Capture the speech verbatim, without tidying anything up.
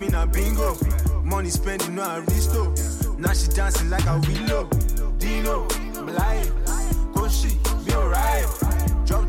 in a bingo. Money spending no aristo. Now she dancing like a willow. Dino, Malay, Koshi, be alright. Drop